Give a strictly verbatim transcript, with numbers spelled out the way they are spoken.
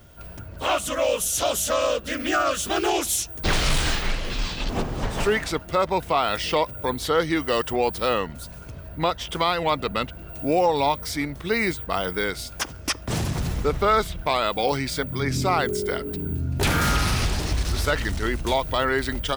Streaks of purple fire shot from Sir Hugo towards Holmes. Much to my wonderment, Warlock seemed pleased by this. The first fireball he simply sidestepped. The second two he blocked by raising Chuck